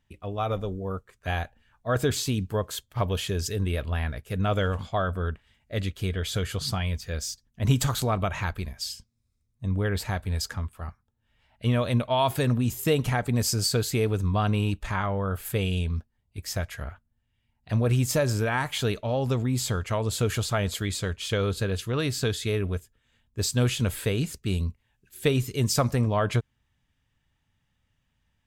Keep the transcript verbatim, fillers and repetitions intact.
a lot of the work that Arthur C. Brooks publishes in The Atlantic, another Harvard educator, social scientist. And he talks a lot about happiness and where does happiness come from? And, you know, and often we think happiness is associated with money, power, fame, et cetera. And what he says is that actually all the research, all the social science research shows that it's really associated with this notion of faith, being faith in something larger.